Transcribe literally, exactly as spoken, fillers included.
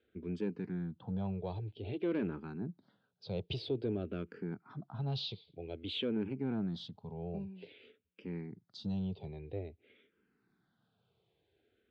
문제들을 동영과 함께 해결해 나가는, 그래서 에피소드마다 그 하나씩 뭔가 미션을 해결하는 식으로 음. 이렇게 진행이 되는데